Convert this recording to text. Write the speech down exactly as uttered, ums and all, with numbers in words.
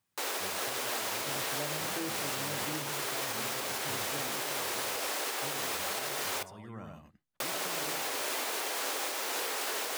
It's all your own.